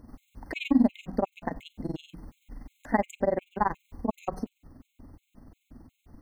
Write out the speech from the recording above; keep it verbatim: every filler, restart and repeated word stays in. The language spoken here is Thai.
ก็ยังเห็นตัวปกติดีใครจะไปรู้ล่ะว่าเขาคิด